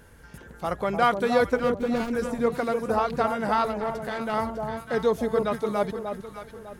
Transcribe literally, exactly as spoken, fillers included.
far ko darto yewtere non to yahde studio kala ngude haaltanan haala goto kayda e dow fi ko darto laabi